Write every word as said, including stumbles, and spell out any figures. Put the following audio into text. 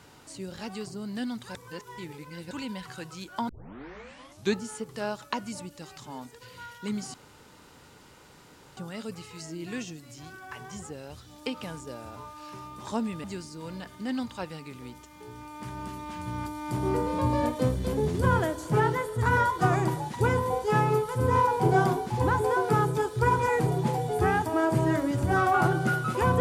sur Radio Zone quatre-vingt-treize tous les mercredis en de dix-sept heures à dix-huit heures trente. L'émission est rediffusée le jeudi à dix heures et quinze heures. Rome Radio Zone quatre-vingt-treize virgule huit.